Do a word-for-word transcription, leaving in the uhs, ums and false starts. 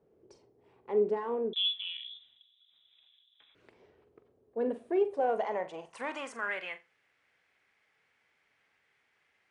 and down. When the free flow of energy through these meridians